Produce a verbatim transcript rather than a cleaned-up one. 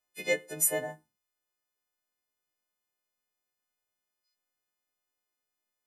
Tükettim seni.